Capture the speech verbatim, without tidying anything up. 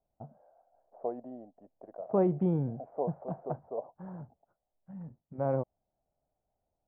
ソイビーンって言ってるから。ソイビーン。そうそうそうそう。なるほど。